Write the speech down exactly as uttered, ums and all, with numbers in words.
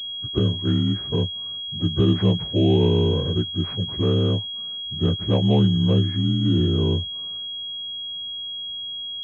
super vif, de belles intros euh, avec des sons clairs. Il y a clairement une magie et... Euh,